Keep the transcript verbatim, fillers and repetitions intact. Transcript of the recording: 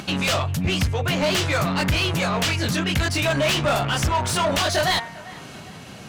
Peaceful behavior, I gave you a reason to be good to your neighbor. I smoke so much of that